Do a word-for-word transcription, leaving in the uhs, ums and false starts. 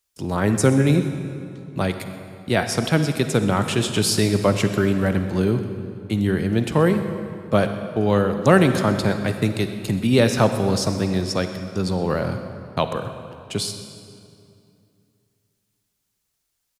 lines underneath. Like, yeah, sometimes it gets obnoxious just seeing a bunch of green, red, and blue in your inventory. But for learning content, I think it can be as helpful as something as like the Zulrah helper. Just